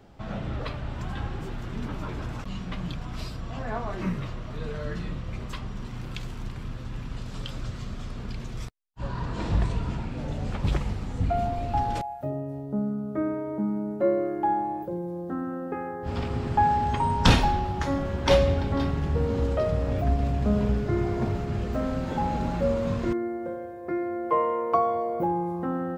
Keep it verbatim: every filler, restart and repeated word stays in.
Hi, how are you? Good, how are you?